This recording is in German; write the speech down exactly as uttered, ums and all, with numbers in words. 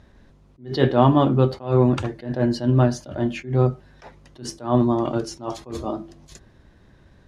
Mit der Dharma-Übertragung erkennt ein Zen-Meister einen Schüler des Dharma als Nachfolger an.